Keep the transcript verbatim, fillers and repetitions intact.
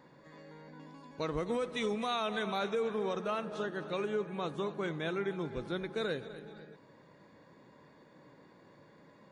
પણ ભગવતી ઉમા અને મહાદેવનું વરદાન છે કે કળયુગમાં જો કોઈ મેલડીનું ભજન કરે